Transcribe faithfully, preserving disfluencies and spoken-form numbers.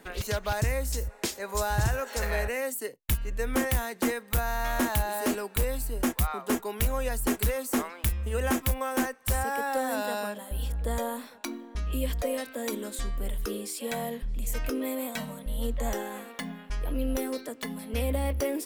Y si aparece, te voy a dar lo que merece. Si te me dejas llevar y se enloquece, junto conmigo ya se crece y yo la pongo a gastar. Sé que todo entra por la vista y yo estoy harta de lo superficial. Dice que me veo bonita y a mí me gusta tu manera de pensar.